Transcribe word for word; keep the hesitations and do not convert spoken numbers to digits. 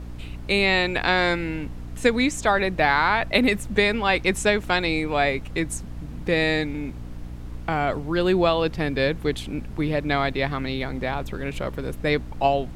And um, so we started that, and it's been like, it's so funny. Like, it's been uh, really well attended, which we had no idea how many young dads were going to show up for this. They all